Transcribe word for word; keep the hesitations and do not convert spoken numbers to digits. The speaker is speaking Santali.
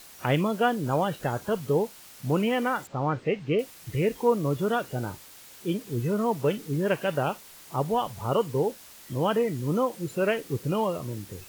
ᱟᱭᱢᱟᱜᱟन ᱱᱟᱣᱟ ᱥᱴᱟᱨᱴᱟᱯ ᱫᱚ ᱢᱚᱱᱮᱭᱟᱱᱟᱜ ᱥᱟᱶᱟᱨ ᱥᱮᱡ ᱜᱮ ᱰᱷᱮᱨ ᱠᱚ ᱱᱚᱡᱚᱨᱟᱜ ᱠᱟᱱᱟ ᱾ ᱤᱧ ᱩᱭᱦᱟᱹᱨ ᱦᱚᱸ ᱵᱟᱹᱧ ᱩᱭᱦᱟᱹᱨ ᱟᱠᱟᱫᱟ ᱟᱵᱚᱣᱟᱜ ᱵᱷᱟᱨᱚᱛ ᱫᱚ ᱱᱚᱣᱟ ᱨᱮ ᱱᱩᱱᱟᱹᱜ ᱩᱥᱟᱹᱨᱟᱭ ᱩᱛᱱᱟᱹᱣᱟ ᱢᱮᱱᱛᱮ ᱾